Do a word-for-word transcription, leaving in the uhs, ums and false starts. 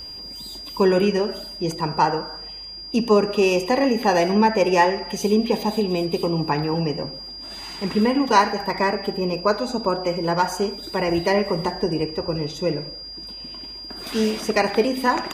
colorido y estampado, y porque está realizada en un material que se limpia fácilmente con un paño húmedo. En primer lugar, destacar que tiene cuatro soportes en la base para evitar el contacto directo con el suelo. Y se caracteriza